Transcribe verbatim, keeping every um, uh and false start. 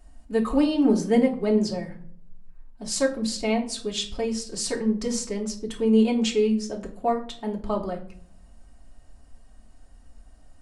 The Queen was then at Windsor, a circumstance which placed a certain distance between the intrigues of the court and the public.